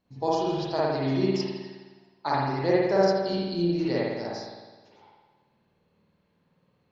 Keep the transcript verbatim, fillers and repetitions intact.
impostos estan dividits en directes i indirectes.